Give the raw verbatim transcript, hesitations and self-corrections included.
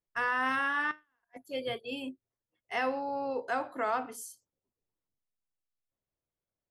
Ah, aquele ali é o, é o Krobs.